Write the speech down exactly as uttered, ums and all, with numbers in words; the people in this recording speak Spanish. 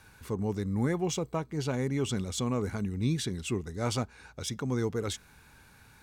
informó de nuevos ataques aéreos en la zona de Han Yunis, en el sur de Gaza, así como de operaciones